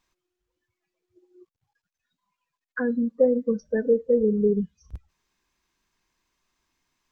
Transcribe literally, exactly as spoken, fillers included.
Habita en Costa Rica y Honduras.